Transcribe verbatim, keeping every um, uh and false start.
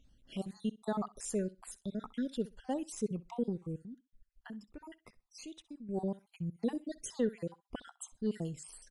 Heavy dark silks are out of place in a ballroom, and black should be worn in no material but lace.